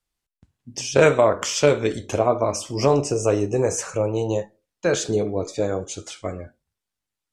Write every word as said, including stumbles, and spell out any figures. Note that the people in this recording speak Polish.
Drzewa, krzewy i trawa, służące za jedyne schronienie, też nie ułatwiają przetrwania.